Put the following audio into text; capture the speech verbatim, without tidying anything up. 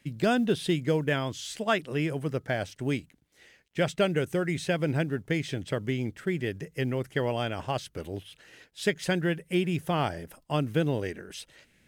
begun to see go down slightly over the past week. Just under thirty-seven hundred patients are being treated in North Carolina hospitals, six hundred eighty-five on ventilators.